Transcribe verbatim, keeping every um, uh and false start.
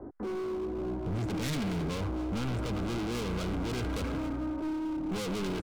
He's the game to me, bro. None of this stuff is really real. Like, what if the... What really is?